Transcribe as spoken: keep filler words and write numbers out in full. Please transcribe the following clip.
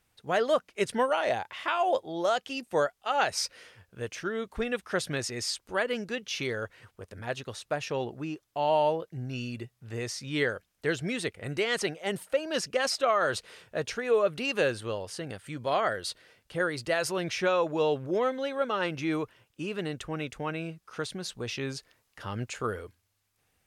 Why, look, it's Mariah. How lucky for us. The true Queen of Christmas is spreading good cheer with the magical special we all need this year. There's music and dancing and famous guest stars. A trio of divas will sing a few bars. Carrie's dazzling show will warmly remind you, even in twenty twenty, Christmas wishes come true.